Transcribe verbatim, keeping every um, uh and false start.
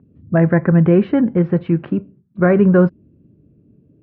My recommendation is that you keep writing those